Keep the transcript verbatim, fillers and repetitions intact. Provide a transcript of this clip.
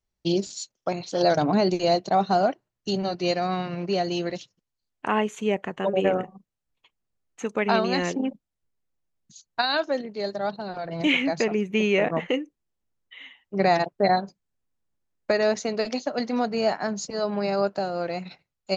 es, pues celebramos el Día del Trabajador y nos dieron día libre. Ay, sí, acá también. Pero Súper aún así, genial. ah, feliz Día del Trabajador en ese caso. Feliz Este, día. no, gracias. Pero siento que estos últimos días han sido muy agotadores.